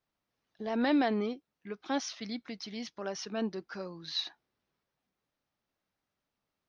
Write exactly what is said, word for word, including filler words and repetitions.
La même année, le prince Philippe l'utilise pour la semaine de Cowes.